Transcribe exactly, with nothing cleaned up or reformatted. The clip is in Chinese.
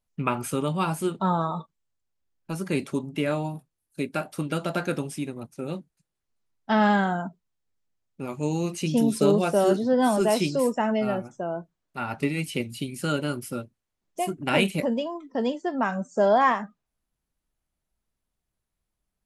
蟒蛇的话是啊它是可以吞掉哦，可以大吞掉大大个东西的蟒蛇哦。啊，然后青青竹蛇的话竹蛇就是是那种在是青树上面的啊蛇，啊，对对，浅青色的那种蛇，这样是哪一条？肯肯定肯定是蟒蛇啊。